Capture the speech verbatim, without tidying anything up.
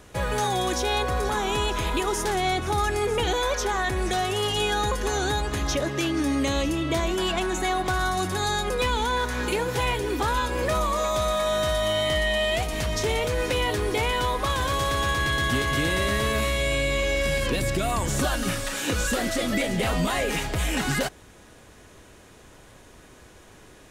Nụ trên mây điệu xòe thôn nữ tràn đầy yêu thương, chợ tình nơi đây anh gieo bao thương nhớ, tiếng khen vang núi trên biển đèo mây. Yeah, yeah. Let's go. Xuân, xuân trên biển đèo mây.